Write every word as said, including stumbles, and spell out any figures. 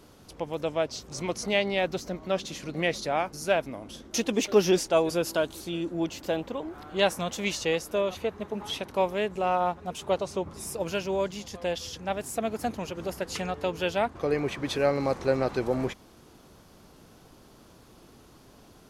Spowodować wzmocnienie dostępności śródmieścia z zewnątrz. Czy ty byś korzystał ze stacji Łódź Centrum? Jasne, oczywiście. Jest to świetny punkt przesiadkowy dla na przykład osób z obrzeży Łodzi, czy też nawet z samego centrum, żeby dostać się na te obrzeża. Kolej musi być realną alternatywą.